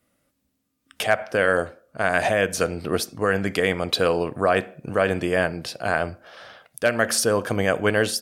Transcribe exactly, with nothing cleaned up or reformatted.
kept their uh, heads and were, were in the game until right right in the end. Um, Denmark still coming out winners.